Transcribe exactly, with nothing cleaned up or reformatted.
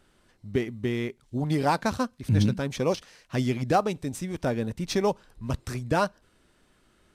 ב- ב- הוא נראה ככה לפני mm-hmm. שנתיים שלוש, הירידה באינטנסיביות ההגנתית שלו מטרידה